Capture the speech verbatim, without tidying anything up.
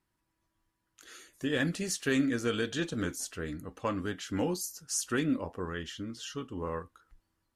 The empty string is a legitimate string, upon which most string operations should work.